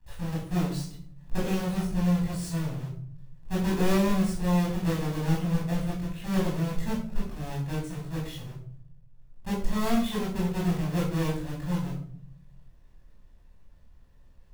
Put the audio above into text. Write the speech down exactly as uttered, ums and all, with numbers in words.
from the first, the angels being discerned, and the oil and the sky together were nothing of every peculiar and took quickly on God's infliction. But time should have been given to what world had come.